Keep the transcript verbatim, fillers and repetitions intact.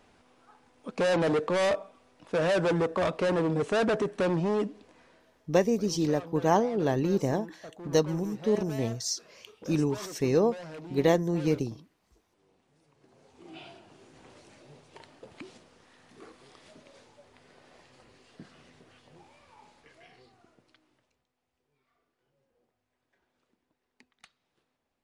وكان لقاء فهذا اللقاء كان بمثابة التمهيد. Va dirigir la coral La Lira de Montornès i l'Orfeó Granollerí.